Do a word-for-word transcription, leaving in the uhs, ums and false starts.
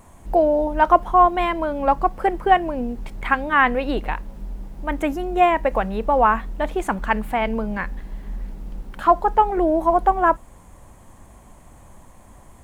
กูแล้วก็พ่อแม่มึงแล้วก็เพื่อนๆมึงทั้งงานไว้อีกอะมันจะยิ่งแย่ไปกว่านี้ปะวะแล้วที่สำคัญแฟนมึงอะเขาก็ต้องรู้เขาก็ต้องรับ